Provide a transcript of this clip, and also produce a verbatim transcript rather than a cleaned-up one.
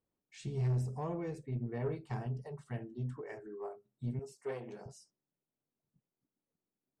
She has always been very kind and friendly to everyone, even strangers.